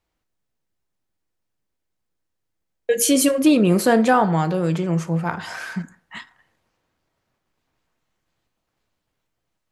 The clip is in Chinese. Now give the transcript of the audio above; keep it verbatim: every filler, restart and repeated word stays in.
七兄弟明算账嘛，都有这种说法。